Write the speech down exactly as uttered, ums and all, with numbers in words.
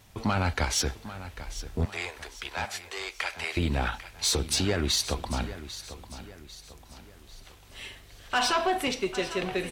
Stockman acasă, unde e întâmpinat de Caterina, soția lui Stockman. Așa pățește cel ce întârzie.